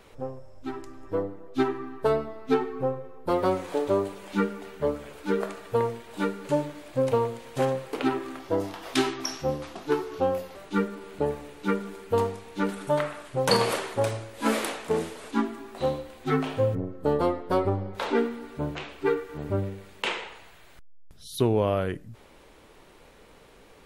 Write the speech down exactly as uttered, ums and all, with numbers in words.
So I